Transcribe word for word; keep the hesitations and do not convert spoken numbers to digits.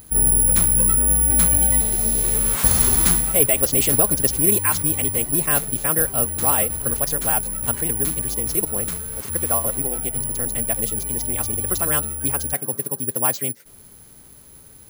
Hey, Bankless Nation, welcome to this community Ask Me Anything. We have the founder of Rye from Reflexer Labs um, created a really interesting stablecoin. It's a crypto dollar. We will get into the terms and definitions in this community Ask Me Anything. The first time around, we had some technical difficulty with the live stream.